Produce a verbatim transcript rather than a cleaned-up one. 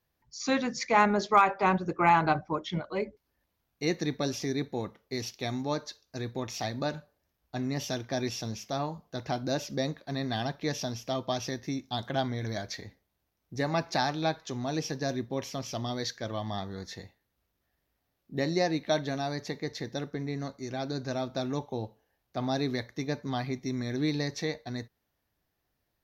Suited scammers right down to the ground, unfortunately. A C C C report A સ્કેમવોચ, report cyber, અન્ય સરકારી સંસ્થાઓ તથા દસ bank અને નાણાકીય સંસ્થાઓ પાસેથી આંકડા મેળવ્યા છે, જેમાં ચાર લાખ ચુમ્માલીસ હજાર રિપોર્ટ્સનો સમાવેશ કરવામાં આવ્યો છે. ડેલિયા રિકાર્ડ જણાવે છે કે છેતરપિંડીનો ઇરાદો ધરાવતા લોકો તમારી વ્યક્તિગત માહિતી મેળવી લે છે અને